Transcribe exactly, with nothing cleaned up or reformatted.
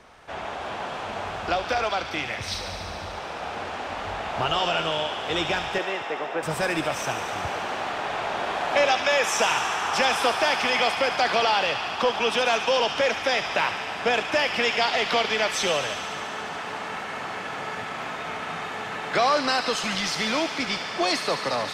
Lautaro Martinez. Manovrano elegantemente con questa serie di passaggi. E l'ha messa. Gesto tecnico spettacolare. Conclusione al volo perfetta per tecnica e coordinazione. Gol nato sugli sviluppi di questo cross.